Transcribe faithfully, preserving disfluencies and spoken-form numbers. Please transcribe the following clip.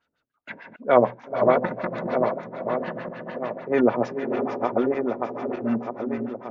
آه، آه، آه، آه، آه، إيه اللي حصل؟ إيه اللي حصل؟ إيه اللي حصل؟ إمم.